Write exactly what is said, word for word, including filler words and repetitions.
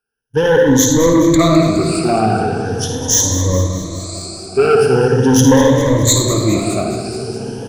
There is no time to fly, as you see. Therefore, it is not possible to be found.